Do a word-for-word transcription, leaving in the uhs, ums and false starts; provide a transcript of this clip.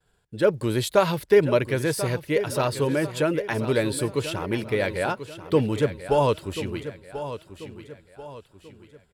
جب گزشتہ ہفتے مرکزِ صحت کے اثاثوں میں چند ایمبولینسوں کو شامل کیا گیا تو مجھے بہت خوشی ہوئی۔